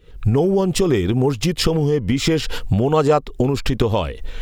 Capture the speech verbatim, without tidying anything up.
নৌ অঞ্চলের মসজিদসমূহে বিশেষ মোনাজাত অনুষ্ঠিত হয়।